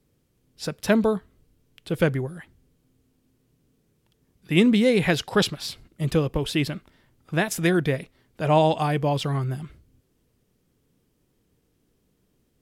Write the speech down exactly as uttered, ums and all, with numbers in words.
September to February. The N B A has Christmas until the postseason. That's their day, that all eyeballs are on them.